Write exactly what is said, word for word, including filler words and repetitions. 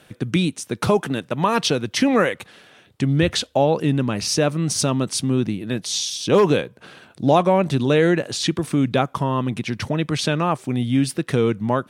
the beets, the coconut, the matcha, the turmeric to mix all into my Seven Summit smoothie, and it's so good. Log on to laird superfood dot com and get your twenty percent off when you use the code mark